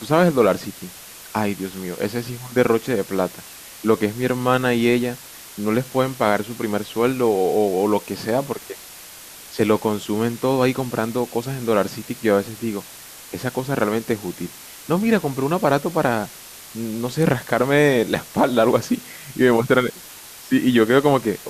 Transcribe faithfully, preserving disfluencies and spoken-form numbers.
¿Tú sabes el Dollar City? Ay, Dios mío, ese sí es un derroche de plata. Lo que es mi hermana y ella, no les pueden pagar su primer sueldo o, o- o lo que sea porque se lo consumen todo ahí comprando cosas en Dollar City que yo a veces digo, esa cosa realmente es útil. No, mira, compré un aparato para, no sé, rascarme la espalda, algo así. Y me muestran, sí, y yo quedo como que,